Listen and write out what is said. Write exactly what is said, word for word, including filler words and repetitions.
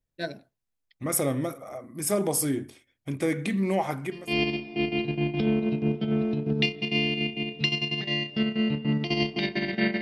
جدع. مثلا م- مثال بسيط، انت تجيب نوع، هتجيب مثلا.